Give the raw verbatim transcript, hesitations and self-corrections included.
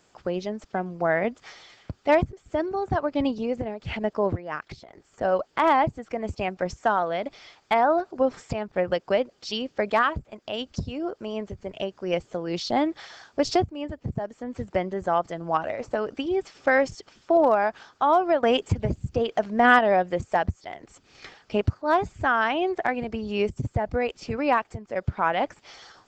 equations from words, there are some symbols that we're going to use in our chemical reactions. So S is going to stand for solid, L will stand for liquid, G for gas, and A Q means it's an aqueous solution, which just means that the substance has been dissolved in water. So these first four all relate to the state of matter of the substance. Okay, plus signs are going to be used to separate two reactants or products.